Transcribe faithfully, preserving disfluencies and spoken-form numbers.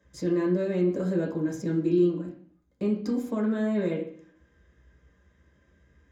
promocionando eventos de vacunación bilingüe. En tu forma de ver,